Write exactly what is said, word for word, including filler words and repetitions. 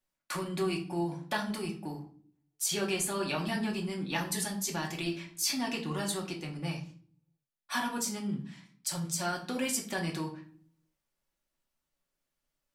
돈도 있고 땅도 있고 지역에서 영향력 있는 양조장집 아들이 친하게 놀아주었기 때문에 할아버지는 점차 또래 집단에도